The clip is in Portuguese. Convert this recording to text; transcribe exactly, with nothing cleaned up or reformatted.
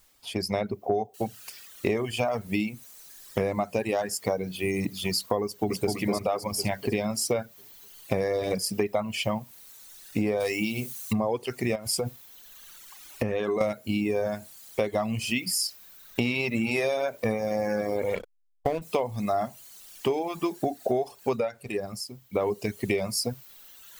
né, do corpo. Eu já vi é, materiais, cara, de, de escolas públicas que mandavam assim, a criança é, se deitar no chão e aí uma outra criança ela ia pegar um giz e iria é, contornar todo o corpo da criança, da outra criança,